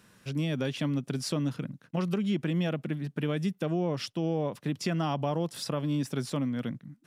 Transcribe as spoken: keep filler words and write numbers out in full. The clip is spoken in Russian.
важнее, да, чем на традиционных рынках. Может, другие примеры при- приводить того, что в крипте наоборот в сравнении с традиционными рынками?